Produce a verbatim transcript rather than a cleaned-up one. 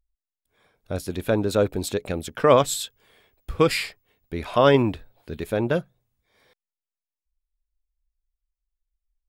As the defender's open stick comes across, push behind the defender,